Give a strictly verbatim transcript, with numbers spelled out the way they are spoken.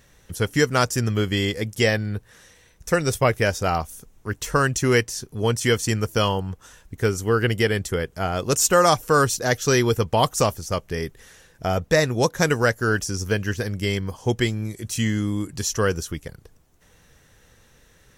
So if you have not seen the movie, again, turn this podcast off. Return to it once you have seen the film, because we're going to get into it. Uh, let's start off first, actually, with a box office update. Uh, Ben, what kind of records is Avengers Endgame hoping to destroy this weekend?